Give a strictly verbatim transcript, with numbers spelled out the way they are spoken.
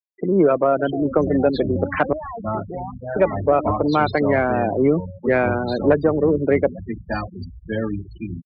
Ini apa nanti mikong kendan ke dekat. Sikap apa kapan matangnya, ayo ya lajang ru mereka.